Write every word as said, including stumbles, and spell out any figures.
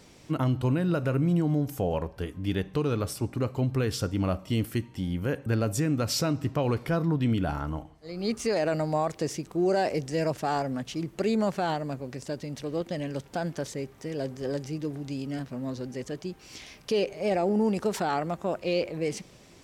Antonella D'Arminio Monforte, direttore della struttura complessa di malattie infettive dell'azienda Santi Paolo e Carlo di Milano. All'inizio erano morte sicura e zero farmaci. Il primo farmaco che è stato introdotto è nell'ottantasette, la, la zidovudina, famosa Z T, che era un unico farmaco e